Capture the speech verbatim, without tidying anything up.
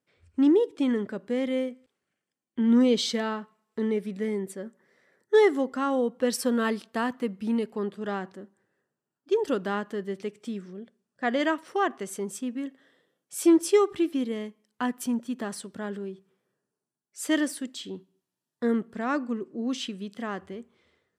Nimic din încăpere nu ieșea în evidență, nu evoca o personalitate bine conturată. Dintr-o dată, detectivul, care era foarte sensibil, simți o privire ațintită asupra lui. Se răsuci. În pragul ușii vitrate